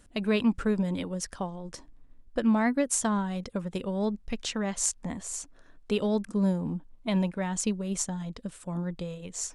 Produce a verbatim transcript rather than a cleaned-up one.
A great improvement it was called, but Margaret sighed over the old picturesqueness, the old gloom, and the grassy wayside of former days.